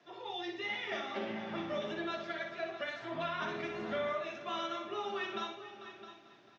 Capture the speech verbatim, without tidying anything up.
Holy damn! I'm frozen in my tracks and I'm pressed for why? Cause this girl is fun, I'm blowing my